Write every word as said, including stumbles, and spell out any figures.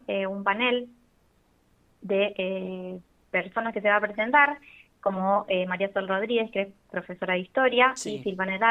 eh, un panel de eh, personas que se va a presentar, como eh, María Sol Rodríguez, que es profesora de Historia, sí. y Silvana